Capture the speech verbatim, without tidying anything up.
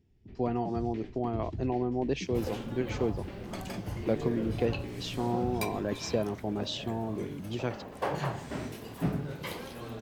pour énormément de points, énormément des choses, de choses. La communication, l'accès à l'information, le divertissement.